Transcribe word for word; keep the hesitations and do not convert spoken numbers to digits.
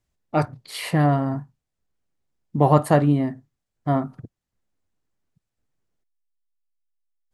अच्छा। बहुत सारी हैं। हाँ।